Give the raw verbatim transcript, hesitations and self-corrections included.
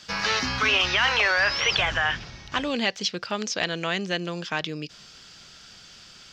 Bringing Young Europe together. Hallo und herzlich willkommen zu einer neuen Sendung Radio Mikro.